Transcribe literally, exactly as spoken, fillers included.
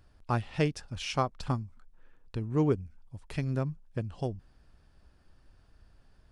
I hate a sharp tongue, the ruin of kingdom and home.